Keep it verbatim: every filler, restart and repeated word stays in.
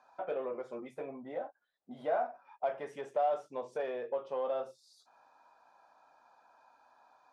pero lo resolviste en un día y ya, a que si estás, no sé, ocho horas